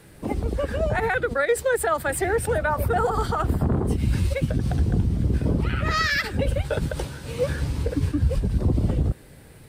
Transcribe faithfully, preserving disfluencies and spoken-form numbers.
I had to brace myself. I seriously about fell off.